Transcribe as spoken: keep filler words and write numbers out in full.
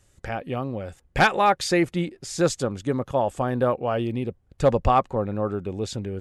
Pat Young with Patlock Safety Systems. Give him a call. Find out why you need a tub of popcorn in order to listen to